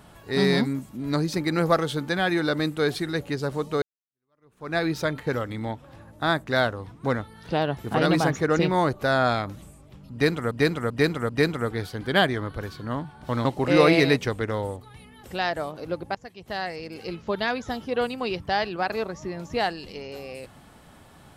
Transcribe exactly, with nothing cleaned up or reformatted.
Eh, uh-huh. Nos dicen que no es Barrio Centenario, lamento decirles que esa foto es del barrio Fonavi San Jerónimo. Ah, claro. Bueno, claro, el Fonavi San Jerónimo sí. está dentro, dentro, dentro, dentro de lo que es Centenario, me parece, ¿no? O no, no ocurrió eh, ahí el hecho, pero... Claro, lo que pasa es que está el, el Fonavi San Jerónimo y está el barrio residencial. Eh,